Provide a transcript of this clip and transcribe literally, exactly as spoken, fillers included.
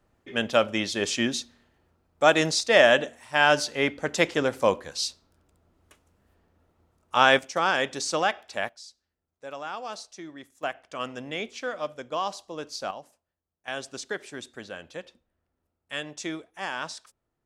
treatment of these issues, but instead has a particular focus. I've tried to select texts that allow us to reflect on the nature of the gospel itself as the Scriptures present it, and to ask